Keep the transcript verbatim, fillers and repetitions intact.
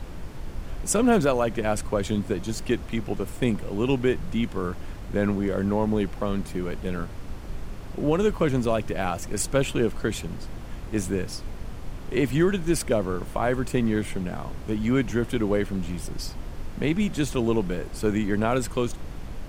Sometimes I like to ask questions that just get people to think a little bit deeper than we are normally prone to at dinner. One of the questions I like to ask, especially of Christians, is this. If you were to discover five or ten years from now that you had drifted away from Jesus, maybe just a little bit so that you're not as close